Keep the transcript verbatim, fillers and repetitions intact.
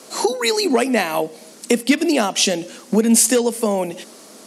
Who really right now, if given the option, would instill a phone